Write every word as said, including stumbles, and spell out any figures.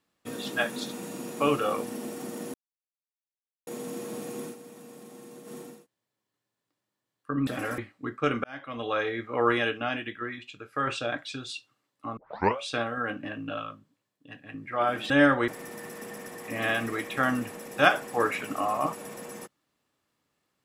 in this next photo. From center, we put him back on the lathe, oriented ninety degrees to the first axis on the center, and and, uh, and and drives there. We and we turned that portion off.